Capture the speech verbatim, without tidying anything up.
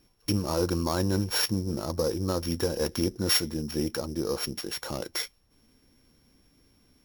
Im Allgemeinen finden aber immer wieder Ergebnisse den Weg an die Öffentlichkeit.